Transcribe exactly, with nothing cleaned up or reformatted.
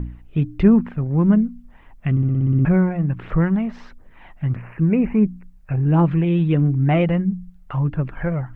He took the woman and her in the furnace, and smithed a lovely young maiden out of her.